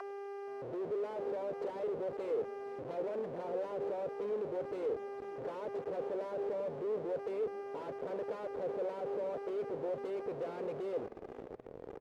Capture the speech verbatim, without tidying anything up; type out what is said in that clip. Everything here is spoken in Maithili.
डूबला सौ चार गोटे, भवन ढहला सौ तीन गोटे, गाछ खसला सौ दू गोटे, आ ठनका खसला सौ एक गोटे जान गेल।